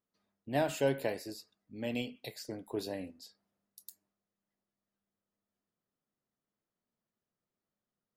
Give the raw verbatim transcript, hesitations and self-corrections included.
Now showcases many excellent cuisines.